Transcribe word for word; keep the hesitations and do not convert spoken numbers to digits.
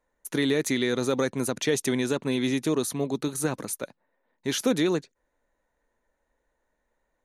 Стрелять или разобрать на запчасти внезапные визитёры смогут их запросто. И что делать?